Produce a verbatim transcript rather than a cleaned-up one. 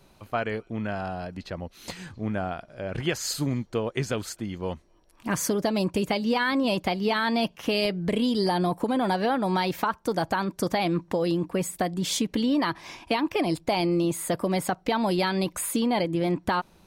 fare una, diciamo, una uh, riassunto esaustivo. Assolutamente, italiani e italiane che brillano come non avevano mai fatto da tanto tempo in questa disciplina e anche nel tennis. Come sappiamo, Jannik Sinner è diventato